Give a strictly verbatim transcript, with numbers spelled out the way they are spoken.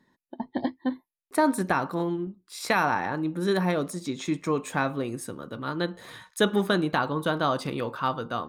这样子打工下来啊，你不是还有自己去做 traveling 什么的吗？那这部分你打工赚到的钱有 cover 到吗？